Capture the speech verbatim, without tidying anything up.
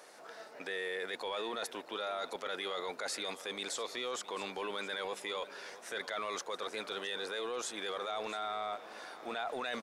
de, de Covadú, una estructura cooperativa con casi once mil socios, con un volumen de negocio cercano a los cuatrocientos millones de euros y de verdad una, una, una